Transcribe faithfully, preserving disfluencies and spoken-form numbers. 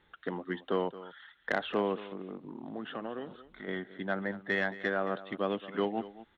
que hemos visto casos muy sonoros que finalmente han quedado archivados y luego